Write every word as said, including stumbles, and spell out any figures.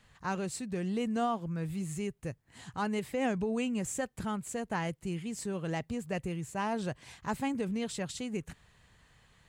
a reçu de l'énorme visite. En effet, un Boeing sept cent trente-sept a atterri sur la piste d'atterrissage afin de venir chercher des